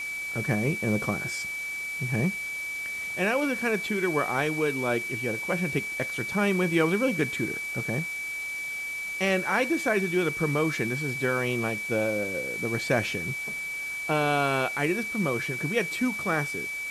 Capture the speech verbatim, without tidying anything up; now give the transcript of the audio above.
okay, in the class, okay? And I was the kind of tutor where I would, like, if you had a question, I'd take extra time with you. I was a really good tutor, okay? And I decided to do the promotion. This is during, like, the the recession. Uh, I did this promotion because we had two classes.